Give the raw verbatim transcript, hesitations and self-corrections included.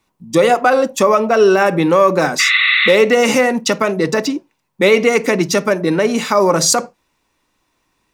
joyaɓal cowangal laabi nogas, ɓeyde hen capanɗe tati, ɓeyde kadi capanɗe nayi hawra sappo.